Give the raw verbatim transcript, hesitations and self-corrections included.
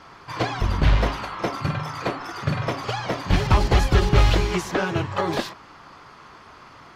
I was the luckiest man on earth.